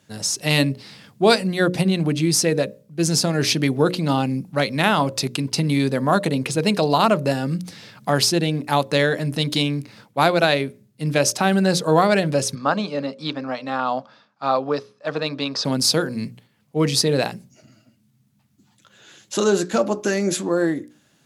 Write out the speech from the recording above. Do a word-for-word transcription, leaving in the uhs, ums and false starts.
And what, in your opinion, would you say that business owners should be working on right now to continue their marketing? Because I think a lot of them are sitting out there and thinking, why would I invest time in this, or why would I invest money in it even right now uh, with everything being so uncertain? What would you say to that? So there's a couple things where